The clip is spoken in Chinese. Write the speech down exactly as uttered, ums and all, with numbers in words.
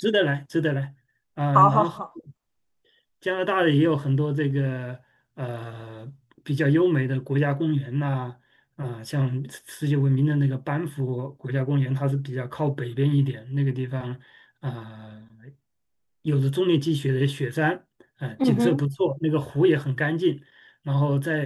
值得来，值得来啊。好好然后好。加拿大也有很多这个呃比较优美的国家公园呐、啊，像世界闻名的那个班夫国家公园，它是比较靠北边一点，那个地方啊、有着终年积雪的雪山，啊、景色不嗯哼。错，那个湖也很干净，然后在